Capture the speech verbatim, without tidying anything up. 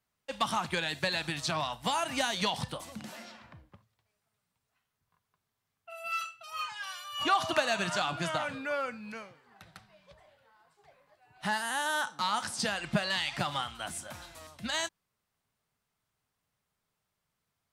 Baxaq görək, belə bir cavab var ya yoxdur? Yoxdur belə bir cavab, qızlar. Hə, Ağ Çərpələng komandası. Mən